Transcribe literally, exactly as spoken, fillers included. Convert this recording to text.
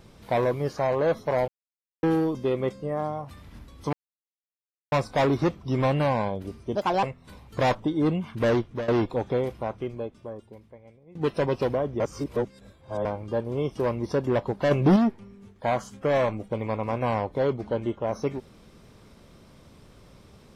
Kalau misalnya Frank itu damage-nya cuma sekali hit gimana gitu. Jadi kalian perhatiin baik-baik, oke, okay? Perhatiin baik-baik. Yang pengen ini buat coba-coba aja sih tuh. Dan ini cuma bisa dilakukan di custom, bukan di mana-mana, oke, okay? Bukan di klasik.